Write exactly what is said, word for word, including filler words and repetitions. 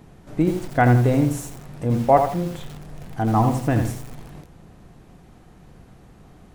Speech contains important announcements